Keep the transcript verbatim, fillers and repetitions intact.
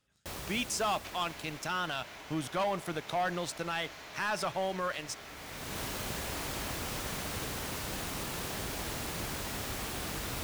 Beats up on Quintana, who's going for the Cardinals tonight, has a homer, and